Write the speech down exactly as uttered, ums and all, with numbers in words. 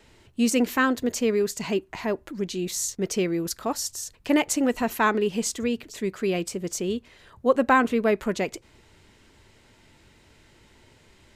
using found materials to ha- help reduce materials costs, connecting with her family history through creativity, what the Boundary Way project